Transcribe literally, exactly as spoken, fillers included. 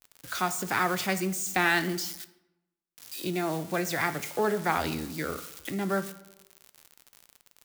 cost of advertising spend, you know, what is your average order value, your number of